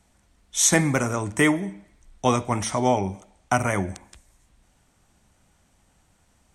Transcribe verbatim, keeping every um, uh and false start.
Sembra del teu o de qualsevol, arreu.